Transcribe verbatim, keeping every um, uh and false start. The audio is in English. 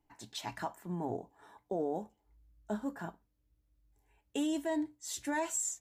to check up for more, or a hookup. Even stress